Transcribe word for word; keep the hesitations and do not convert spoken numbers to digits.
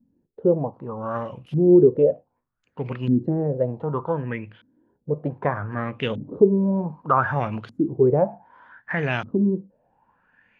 thương một kiểu à, vô điều kiện của một người cha dành cho đứa con của mình. Một tình cảm mà kiểu không đòi hỏi một cái sự hồi đáp, hay là không